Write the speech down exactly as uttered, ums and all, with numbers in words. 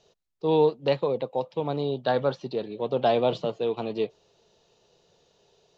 তো দেখো এটা কত মানে ডাইভার্সিটি আর কি, কত ডাইভার্স আছে ওখানে, যে